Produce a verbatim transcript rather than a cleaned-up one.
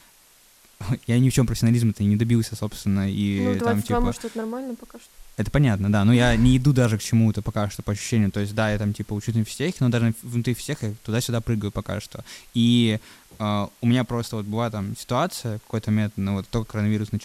Я ни в чем профессионализма-то не добился, собственно, и ну, там, типа... Ну, может, это нормально пока что. Это понятно, да, но я не иду даже к чему-то пока что по ощущению, то есть, да, я там, типа, учусь на физтехе, но даже внутри физтеха я туда-сюда прыгаю пока что, и э, у меня просто вот была там ситуация, в какой-то момент, ну, вот только коронавирус начался,